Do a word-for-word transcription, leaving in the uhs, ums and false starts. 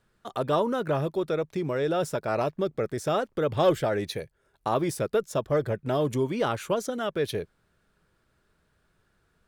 અગાઉના ગ્રાહકો તરફથી મળેલા સકારાત્મક પ્રતિસાદ પ્રભાવશાળી છે. આવી સતત સફળ ઘટનાઓ જોવી આશ્વાસન આપે છે.